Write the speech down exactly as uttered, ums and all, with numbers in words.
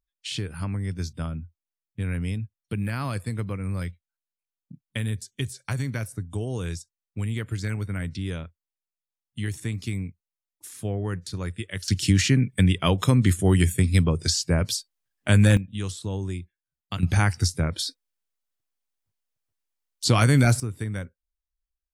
shit, how am I going to get this done? You know what I mean? But now I think about it and like, and it's, it's, I think that's the goal is when you get presented with an idea, you're thinking forward to like the execution and the outcome before you're thinking about the steps. And then you'll slowly unpack the steps. So I think that's the thing that